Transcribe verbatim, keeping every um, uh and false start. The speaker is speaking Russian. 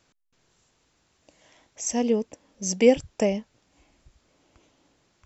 салют сбер т